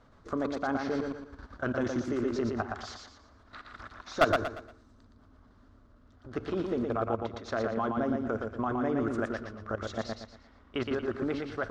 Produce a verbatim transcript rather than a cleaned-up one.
from expansion and those who feel its impacts. So, the key thing that I wanted to say, my main, my main reflection on the process, is that the Commission's